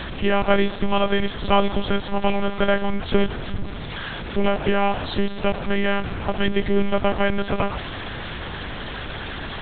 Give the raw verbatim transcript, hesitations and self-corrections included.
Kia carissima la Denis saalikosessa palun telekontsit. Tuleb ja süütab meie advendiküünla taga enne seda.